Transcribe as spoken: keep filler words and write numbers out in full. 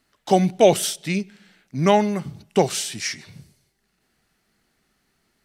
composti non tossici.